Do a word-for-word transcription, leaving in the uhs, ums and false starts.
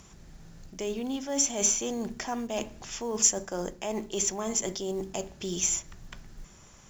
The universe has since come back full circle and is once again at peace.